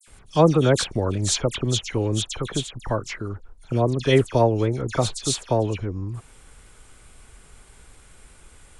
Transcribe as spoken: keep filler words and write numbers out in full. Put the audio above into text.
On the next morning, Septimus Jones took his departure, and on the day following, Augustus followed him.